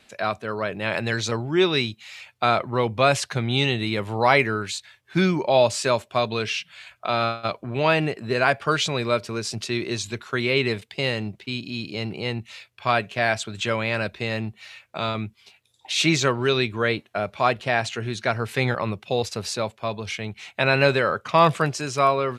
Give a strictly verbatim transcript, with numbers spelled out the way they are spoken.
out there right now, and there's a really uh, robust community of writers who all self-publish. Uh, one that I personally love to listen to is the Creative Penn, P E N N podcast with Joanna Penn. Um, she's a really great uh, podcaster who's got her finger on the pulse of self-publishing. And I know there are conferences all over